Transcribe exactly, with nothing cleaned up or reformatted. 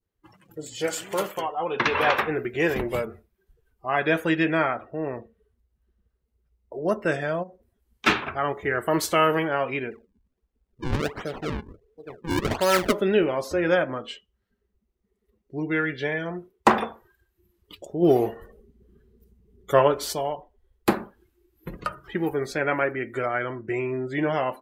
This is just first thought I would have did that in the beginning, but I definitely did not. Hmm. What the hell? I don't care. If I'm starving, I'll eat it. Find something new, I'll say that much. Blueberry jam. Cool. Garlic salt. People have been saying that might be a good item. Beans. You know how